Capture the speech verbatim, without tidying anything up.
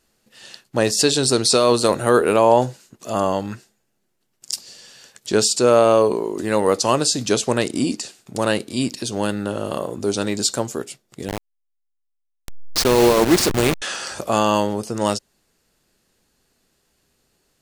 My incisions themselves don't hurt at all. Um, just, uh, you know, it's honestly just when I eat. When I eat is when uh, there's any discomfort, you know. So uh, recently, um, within the last